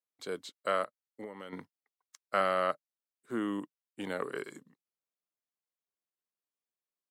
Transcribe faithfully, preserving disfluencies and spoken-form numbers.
uh, woman uh, who, you know,